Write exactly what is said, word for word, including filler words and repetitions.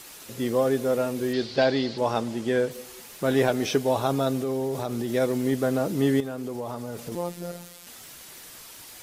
دیواری دارند و یه دری با هم دیگه، ولی همیشه با همند و همدیگه رو میبینند و با هم ارتباط دارند.